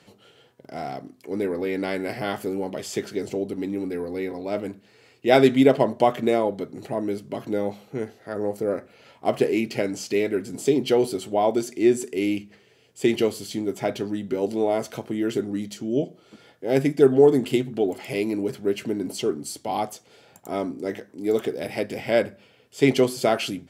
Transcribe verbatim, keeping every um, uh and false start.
um, when they were laying nine and a half. They only won by six against Old Dominion when they were laying eleven. Yeah, they beat up on Bucknell, but the problem is Bucknell, eh, I don't know if they're up to A ten standards. And Saint Joseph's, while this is a Saint Joseph's team that's had to rebuild in the last couple of years and retool, I think they're more than capable of hanging with Richmond in certain spots. Um, like you look at, at head-to-head, Saint Joseph's actually